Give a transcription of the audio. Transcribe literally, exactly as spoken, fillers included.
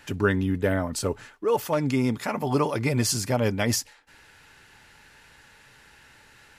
to bring you down. So real fun game, kind of a little, again, this is got a nice